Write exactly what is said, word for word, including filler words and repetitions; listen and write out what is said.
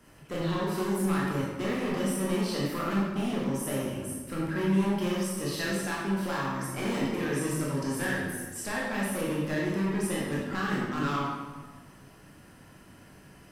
Then Whole Foods Market, they're your destination for unbeatable savings. From premium gifts to show-stopping flowers and irresistible desserts. Start by saving thirty-three percent with Prime on all